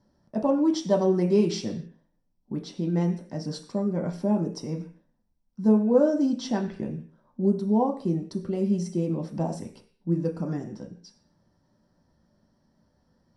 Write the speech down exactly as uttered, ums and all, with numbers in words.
Upon which double negation, which he meant as a stronger affirmative, the worthy champion would walk in to play his game of Bezique with the commandant.